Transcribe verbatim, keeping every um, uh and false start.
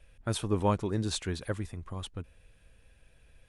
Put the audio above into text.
As for the vital industries, everything prospered.